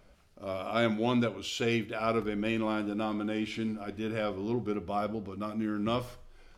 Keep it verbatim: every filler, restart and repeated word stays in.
Uh, I am one that was saved out of a mainline denomination. I did have a little bit of Bible, but not near enough.